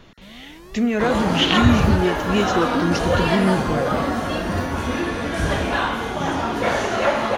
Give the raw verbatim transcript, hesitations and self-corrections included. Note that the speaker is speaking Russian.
Ты мне разу в жизни не ответила, потому что ты глупая.